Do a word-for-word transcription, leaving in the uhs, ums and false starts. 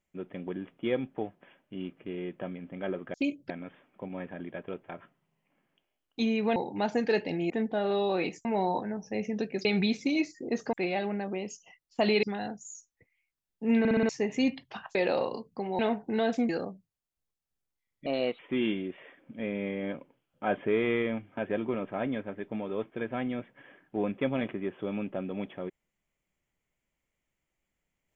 cuando tengo el tiempo y que también tenga las Sí, ganas como de salir a trotar. y bueno, más entretenido. He intentado, es como, no sé, siento que en bicis es como que alguna vez salir más, no, no sé si, pero como no, no ha sido. Eh, Sí, eh, hace, hace algunos años, hace como dos, tres años, hubo un tiempo en el que sí estuve montando mucha